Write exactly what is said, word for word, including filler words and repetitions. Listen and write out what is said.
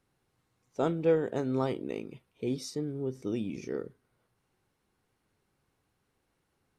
Thunder and lightning, hasten with leisure.